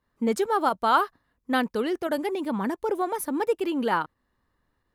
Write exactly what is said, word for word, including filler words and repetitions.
நிஜமாவாப்பா? நான் தொழில் தொடங்க நீங்க மனப்பூர்வமா சம்மதிக்கிறீங்களா?